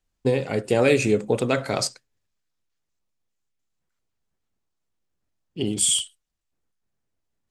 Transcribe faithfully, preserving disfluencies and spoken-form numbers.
né? Aí tem alergia por conta da casca. Isso.